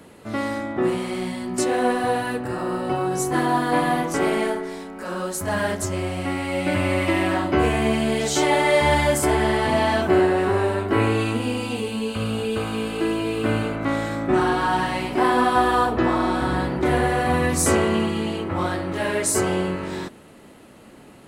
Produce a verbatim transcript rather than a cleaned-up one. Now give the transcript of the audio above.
Winter goes the tail, goes the tail, wishes evergreen, like a wonder seen, wonder seen.